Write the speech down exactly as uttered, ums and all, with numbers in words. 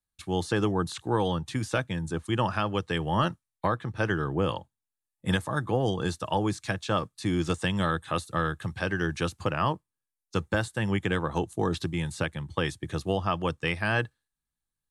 will say the word squirrel in two seconds. If we don't have what they want, our competitor will. And if our goal is to always catch up to the thing our our competitor just put out, the best thing we could ever hope for is to be in second place, because we'll have what they had